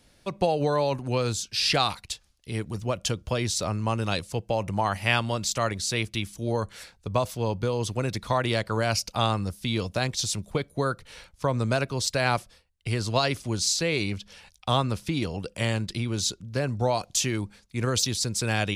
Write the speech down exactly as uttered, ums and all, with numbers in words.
Football world was shocked it, with what took place on Monday Night Football. Damar Hamlin, starting safety for the Buffalo Bills, went into cardiac arrest on the field. Thanks to some quick work from the medical staff, his life was saved on the field, and he was then brought to the University of Cincinnati